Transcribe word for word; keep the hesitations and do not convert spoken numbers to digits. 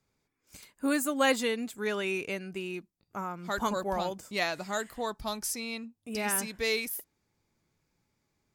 Who is a legend, really, in the um, hardcore punk world. Punk. Yeah, the hardcore punk scene, yeah. D C based.